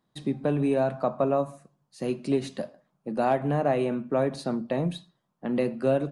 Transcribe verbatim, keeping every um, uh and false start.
people we are couple of cyclists, a gardener I employed sometimes, and a girl